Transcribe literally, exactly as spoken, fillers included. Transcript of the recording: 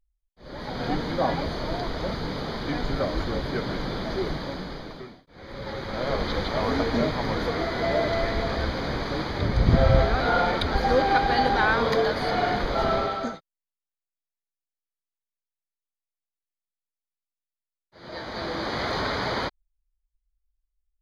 指导，经指导说变回去。Lo cappello basso da sopra.